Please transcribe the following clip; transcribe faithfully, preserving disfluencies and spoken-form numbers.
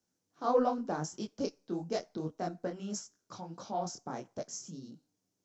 How long does it take to get to Tampines Concourse by taxi?